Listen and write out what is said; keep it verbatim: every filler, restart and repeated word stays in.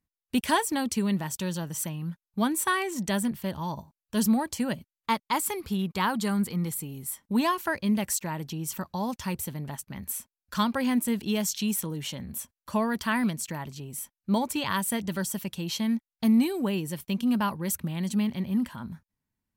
Because no two investors are the same, one size doesn't fit all. There's more to it. At S and P Dow Jones Indices, we offer index strategies for all types of investments. Comprehensive E S G solutions, core retirement strategies, multi-asset diversification, and new ways of thinking about risk management and income.